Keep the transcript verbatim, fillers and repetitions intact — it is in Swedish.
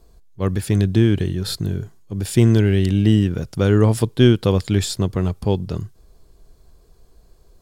Var befinner du dig just nu? Var befinner du dig i livet? Vad är det du har fått ut av att lyssna på den här podden?